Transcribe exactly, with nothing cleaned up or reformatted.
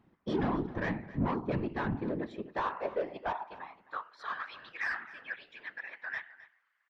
Inoltre, molti abitanti della città e del dipartimento sono immigranti di origine bretone.